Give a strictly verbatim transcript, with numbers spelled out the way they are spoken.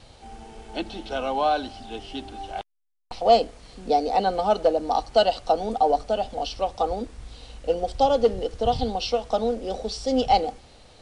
انت تروالي لشيتك احوال. يعني انا النهارده لما اقترح قانون او اقترح مشروع قانون، المفترض ان اقتراح المشروع قانون يخصني انا،